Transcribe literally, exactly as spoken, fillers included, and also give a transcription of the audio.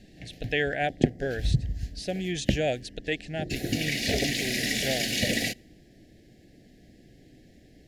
but they are apt to burst. Some use jugs, but they cannot be cleaned so easily as jars.